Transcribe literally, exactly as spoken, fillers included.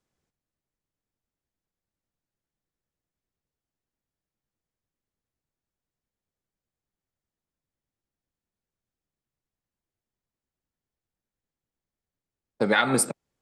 طب يا عم استنى،